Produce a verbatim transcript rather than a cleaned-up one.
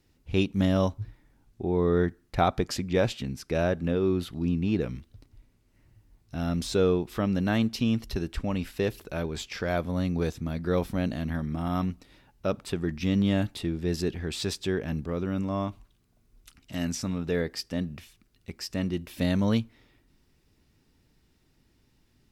hate mail, or topic suggestions. God knows we need them. Um, so from the nineteenth to the twenty-fifth, I was traveling with my girlfriend and her mom up to Virginia to visit her sister and brother-in-law and some of their extended extended family.